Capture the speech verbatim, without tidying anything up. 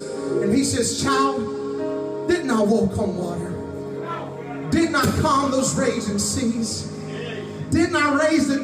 And he says, child, didn't I walk on water? Didn't I calm those raging seas? Didn't I raise the